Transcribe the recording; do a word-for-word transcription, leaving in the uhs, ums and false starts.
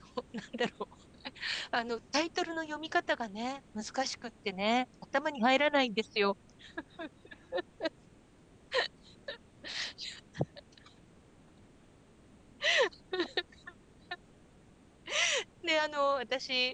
こう、なんだろう。あの、タイトルの読み方がね、難しくってね、頭に入らないんですよ。で、あの、私